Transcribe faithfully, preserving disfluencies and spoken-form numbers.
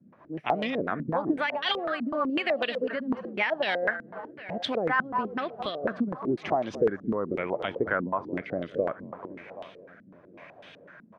I'm in. I'm down. Well, like, I don't really do them either, but if we did them together, that's what I, that would be helpful. That's what I was trying to say to Joy, but I, I think I lost my train of thought.